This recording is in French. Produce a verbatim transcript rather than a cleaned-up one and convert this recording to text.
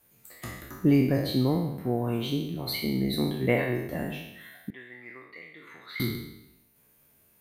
Les bâtiments ont pour origine l'ancienne maison de l'Ermitage, devenue l'hôtel de Fourcilly.